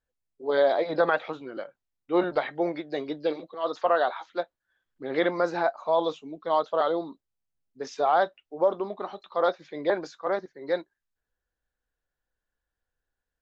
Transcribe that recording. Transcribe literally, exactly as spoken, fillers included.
واي دمعه حزن لا. دول بحبهم جدا جدا، ممكن اقعد اتفرج على الحفله من غير ما ازهق خالص، وممكن اقعد اتفرج عليهم بالساعات. وبرضه ممكن احط قارئة الفنجان، بس قارئة الفنجان